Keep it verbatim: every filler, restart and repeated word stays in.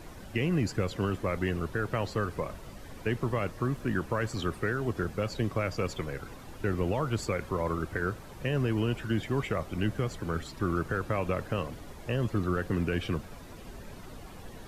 Gain these customers by being RepairPal certified. They provide proof that your prices are fair with their best-in-class estimator. They're the largest site for auto repair, and they will introduce your shop to new customers through repair pal dot com and through the recommendation of